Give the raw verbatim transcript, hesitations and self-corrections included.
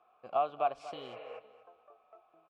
I was about to say,